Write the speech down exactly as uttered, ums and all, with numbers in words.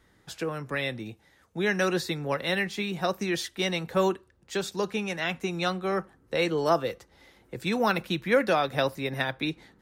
Astro and Brandy. We are noticing more energy, healthier skin and coat, just looking and acting younger. They love it. If you want to keep your dog healthy and happy,